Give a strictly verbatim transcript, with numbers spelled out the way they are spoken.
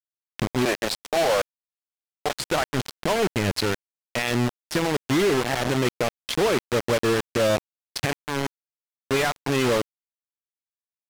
store diagnosed colon cancer, and similar to you, had to make a choice of whether it's uh, temporary or